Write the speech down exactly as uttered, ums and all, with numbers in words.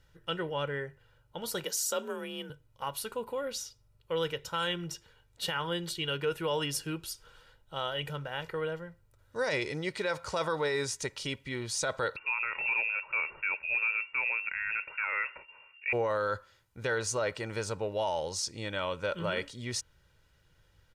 underwater, almost like a submarine obstacle course, or like a timed challenge, you know, go through all these hoops uh, and come back or whatever. Right, and you could have clever ways to keep you separate. Or there's like invisible walls, you know, that mm-hmm. like you